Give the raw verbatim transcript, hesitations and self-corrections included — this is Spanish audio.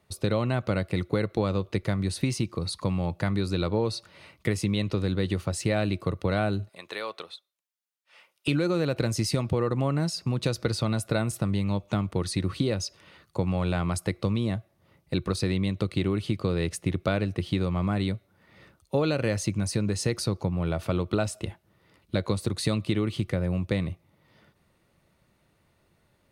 testosterona para que el cuerpo adopte cambios físicos, como cambios de la voz, crecimiento del vello facial y corporal, entre otros. Y luego de la transición por hormonas, muchas personas trans también optan por cirugías, como la mastectomía, el procedimiento quirúrgico de extirpar el tejido mamario, o la reasignación de sexo como la faloplastia, la construcción quirúrgica de un pene.